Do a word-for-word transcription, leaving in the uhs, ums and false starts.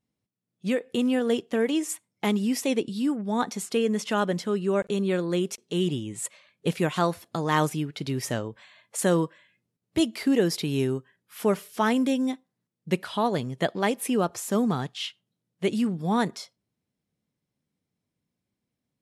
You're in your late thirties and you say that you want to stay in this job until you're in your late eighties, if your health allows you to do so. So big kudos to you for finding the calling that lights you up so much that you want